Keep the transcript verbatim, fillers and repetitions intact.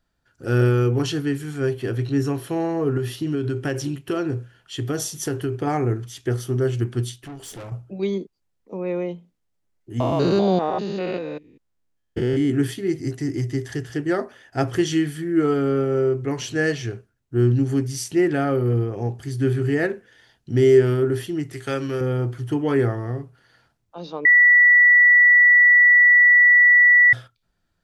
Euh, moi, j'avais vu avec, avec mes enfants le film de Paddington. Je sais pas si ça te parle, le petit personnage de Petit Ours, là. Oui, oui, oui. Oh Il- non, euh, et le film était, était très très bien. Après, j'ai vu euh, Blanche-Neige, le nouveau Disney, là, euh, en prise de vue réelle. Mais euh, le film était quand même euh, plutôt moyen, hein. ah, j'en